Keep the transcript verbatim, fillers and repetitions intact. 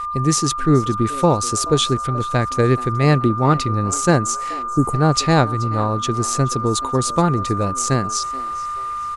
And this is proved to be false, especially from the fact that if a man be wanting in a sense, he cannot have any knowledge of the sensibles corresponding to that sense.